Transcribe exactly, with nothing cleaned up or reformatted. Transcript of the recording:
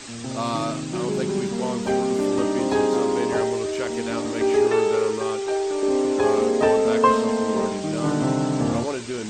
Uh, I don't think we've gone through Philippians since I've been here. I'm going to check it out and make sure that I'm not uh, going back to something we've already done. But I want to do a